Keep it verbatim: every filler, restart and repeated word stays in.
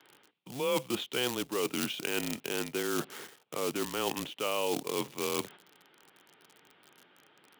love the Stanley Brothers and, and their uh, their mountain style of uh,